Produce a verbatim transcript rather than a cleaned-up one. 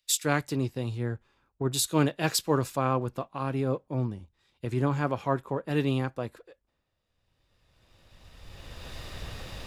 extract anything here. We're just going to export a file with the audio only. If you don't have a hardcore editing app like